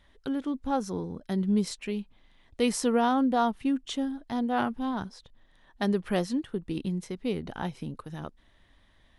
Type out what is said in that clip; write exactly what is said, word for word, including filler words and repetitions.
a little puzzle and mystery. They surround our future and our past, and the present would be insipid, I think, without